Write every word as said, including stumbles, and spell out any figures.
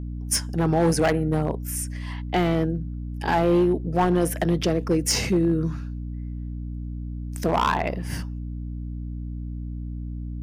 and I'm always writing notes, and I want us energetically to thrive.